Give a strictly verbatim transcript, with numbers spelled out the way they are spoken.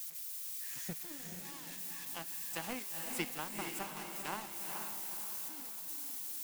จะให้สิบล้านบาทสักได้